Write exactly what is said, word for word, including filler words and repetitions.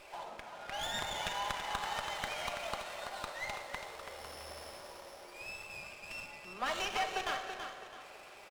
మళ్ళీ చెప్తున్నా